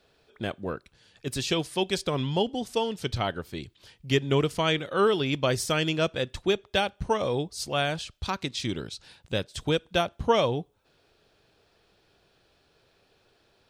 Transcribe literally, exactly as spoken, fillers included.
Network. It's a show focused on mobile phone photography. Get notified early by signing up at twip.pro slash pocket shooters. That's twip.pro